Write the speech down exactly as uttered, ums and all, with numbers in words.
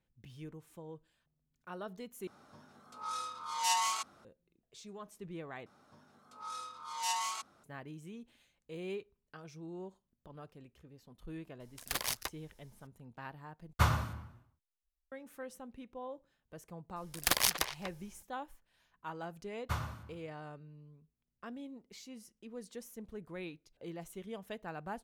beautiful. I loved it. C'est... She wants to be a writer. It's not easy. Et un jour, pendant qu'elle écrivait son truc, elle a décidé de partir and something bad happened. For some people, parce qu'on parle de beaucoup de heavy stuff. I loved it. Et, um, I mean, she's, it was just simply great. Et la série, en fait, à la base,